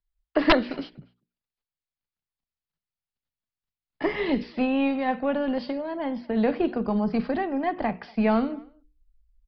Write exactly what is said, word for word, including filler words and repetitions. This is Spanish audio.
Sí, me acuerdo, lo llevaban al zoológico como si fueran una atracción.